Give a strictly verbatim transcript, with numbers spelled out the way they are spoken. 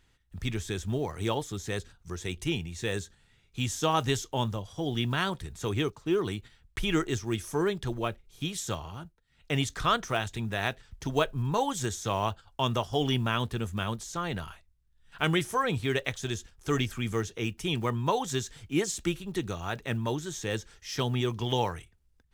And Peter says more. He also says, verse eighteen, he says, he saw this on the holy mountain. So here clearly, Peter is referring to what he saw, and he's contrasting that to what Moses saw on the holy mountain of Mount Sinai. I'm referring here to Exodus thirty-three, verse eighteen, where Moses is speaking to God, and Moses says, show me your glory.